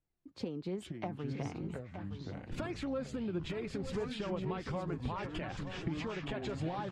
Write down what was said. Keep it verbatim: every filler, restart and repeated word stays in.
changes, changes everything. everything. Thanks for listening to the Jason Smith Show with Mike Harmon podcast. Be sure to catch us live